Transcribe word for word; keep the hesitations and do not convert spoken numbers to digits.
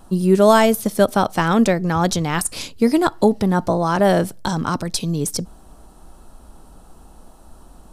utilize the feel, felt, found or acknowledge and ask, you're going to open up a lot of um, opportunities to